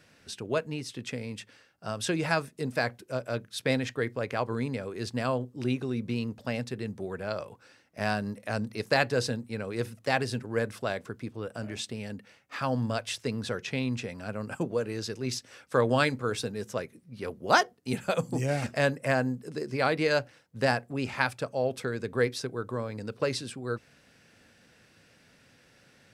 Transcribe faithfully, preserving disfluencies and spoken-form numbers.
as to what needs to change. Um, so you have, in fact, a, a Spanish grape like Albarino is now legally being planted in Bordeaux. And and if that doesn't, you know, if that isn't a red flag for people to understand how much things are changing, I don't know what is. At least for a wine person, it's like, yeah, what? You know? Yeah. And and the, the idea that we have to alter the grapes that we're growing and the places where